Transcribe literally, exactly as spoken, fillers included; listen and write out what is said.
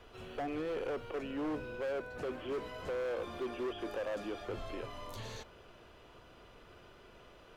Tani për ju dhe të gjithë dëgjuesit e Radio Serbia.